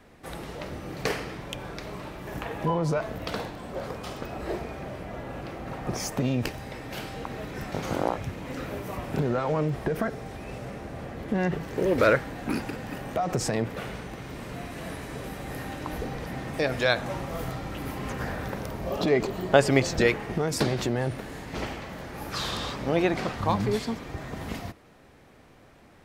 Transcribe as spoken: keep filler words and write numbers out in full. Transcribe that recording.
What was that? It stink. Is that one different? Eh. A little better. About the same. Hey, I'm Jack. Jake. Nice to meet you, Jake. Nice to meet you, man. Want to get a cup of coffee or something?